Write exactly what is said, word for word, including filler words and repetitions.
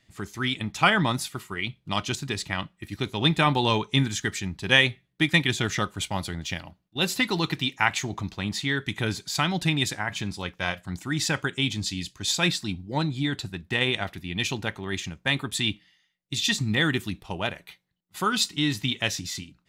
for three entire months for free, not just a discount, if you click the link down below in the description today. Big thank you to Surfshark for sponsoring the channel. Let's take a look at the actual complaints here, because simultaneous actions like that from three separate agencies precisely one year to the day after the initial declaration of bankruptcy is just narratively poetic. First is the S E C.